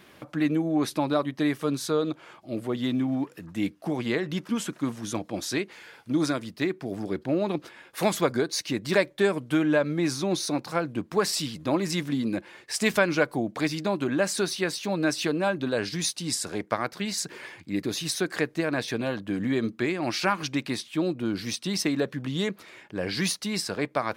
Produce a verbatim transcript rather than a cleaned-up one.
Appelez-nous au standard du téléphone sonne, envoyez-nous des courriels, dites-nous ce que vous en pensez. Nos invités pour vous répondre, François Goetz, qui est directeur de la Maison Centrale de Poissy, dans les Yvelines, Stéphane Jacot, président de l'Association nationale de la justice réparatrice. Il est aussi secrétaire national de l'U M P, en charge des questions de justice, et il a publié « La justice réparatrice »